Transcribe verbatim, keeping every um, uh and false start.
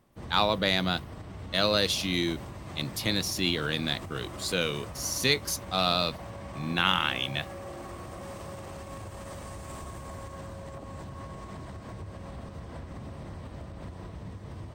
Alabama, L S U, and Tennessee are in that group. So six of nine.